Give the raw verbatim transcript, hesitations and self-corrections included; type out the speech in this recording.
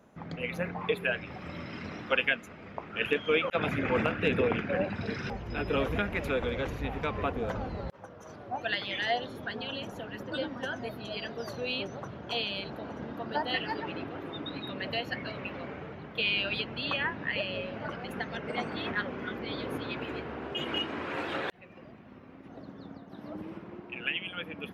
Tiene que ser este de aquí, Coricancha, el templo inca más importante de todo el imperio. La traducción al quechua de Coricancha significa patio dorado. Con la llegada de los españoles sobre este templo decidieron construir el convento de los dominicos, el convento de Santo Domingo, que hoy en día, eh, en esta parte de aquí, algunos de ellos siguen viviendo. En el año mil novecientos